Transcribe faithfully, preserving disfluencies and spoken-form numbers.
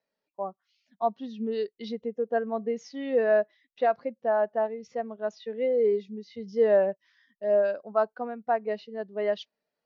Quoi. En plus, je me j'étais totalement déçue, heu, puis après tu as tu as réussi à me rassurer et je me suis dit, heu heu: «On va quand même pas gâcher notre voyage».